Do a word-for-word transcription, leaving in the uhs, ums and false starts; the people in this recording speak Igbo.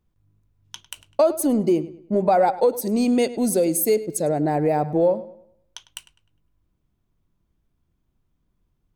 Otu nde mụbara otu n'ime ụzọ ise pụtara narị abụọ.